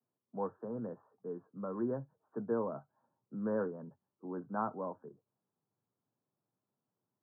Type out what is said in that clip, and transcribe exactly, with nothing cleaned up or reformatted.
More famous is Maria Sibylla Merian, who was not wealthy.